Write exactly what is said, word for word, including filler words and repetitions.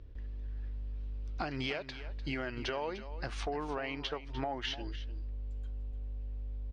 And yet you enjoy a full range of motion.